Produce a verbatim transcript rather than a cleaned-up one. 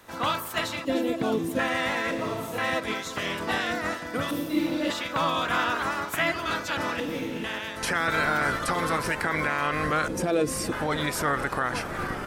Cozze scendere cozze, cozze vicende, tutti le scicora, se non mangiano le linee. Chad, uh, Tom's obviously come down, but tell us what you saw of the crash.